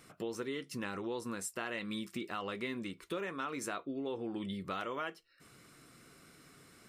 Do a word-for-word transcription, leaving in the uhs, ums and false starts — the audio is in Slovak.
pozrieť na rôzne staré mýty a legendy, ktoré mali za úlohu ľudí varovať